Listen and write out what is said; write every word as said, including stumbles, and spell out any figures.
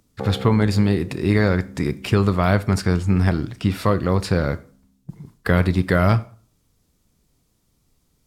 Pas på med ligesom ikke at kill the vibe. Man skal sådan have, give folk lov til at gøre det, de gør.